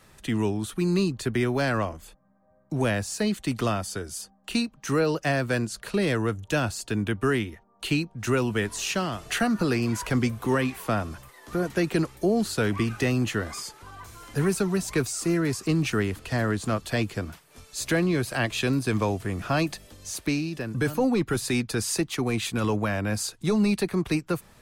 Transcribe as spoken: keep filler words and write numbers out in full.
Safety rules we need to be aware of. Wear safety glasses. Keep drill air vents clear of dust and debris. Keep drill bits sharp. Trampolines can be great fun, but they can also be dangerous. There is a risk of serious injury if care is not taken. Strenuous actions involving height, speed and... Before we proceed to situational awareness, you'll need to complete the